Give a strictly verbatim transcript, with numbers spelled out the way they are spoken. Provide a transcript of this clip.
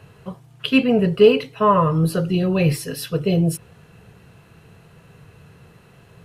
keeping the date palms of the oasis within